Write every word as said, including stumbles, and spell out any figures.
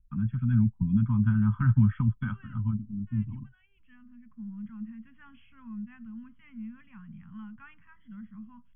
可能就是那种恐龙的状态，然后让我受不了，然后就可能送走了。一直让它是恐龙状态，就像是我们在德牧现在已经有两年了，刚一开始的时候